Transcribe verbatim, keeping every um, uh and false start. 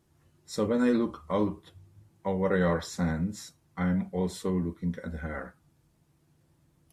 So when I look out over your sands, I'm also looking at her.